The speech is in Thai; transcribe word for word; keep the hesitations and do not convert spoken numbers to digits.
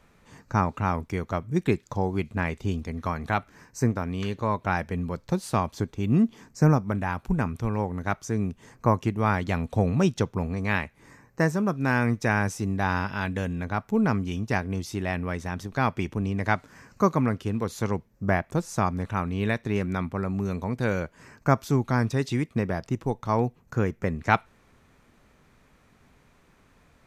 ข่าวคราวเกี่ยวกับวิกฤตโควิด สิบเก้า กันก่อนครับซึ่งตอนนี้ก็กลายเป็นบททดสอบสุดหินสำหรับบรรดาผู้นำทั่วโลกนะครับซึ่งก็คิดว่ายังคงไม่จบลงง่ายๆแต่สำหรับนางจาซินดาอาร์เดนนะครับผู้นำหญิงจากนิวซีแลนด์วัยสามสิบเก้าปีผู้นี้นะครับก็กำลังเขียนบทสรุปแบบทดสอบในคราวนี้และเตรียมนำพลเมืองของเธอกลับสู่การใช้ชีวิตในแบบที่พวกเขาเคยเป็นครับ